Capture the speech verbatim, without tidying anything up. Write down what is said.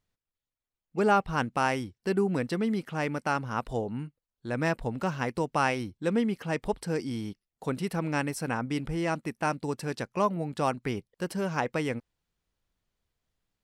เวลาผ่านไปแต่ดูเหมือนจะไม่มีใครมาตามหาผมและแม่ผมก็หายตัวไปและไม่มีใครพบเธออีกคนที่ทำงานในสนามบินพยายามติดตามตัวเธอจากกล้องวงจรปิดแต่เธอหายไปอย่าง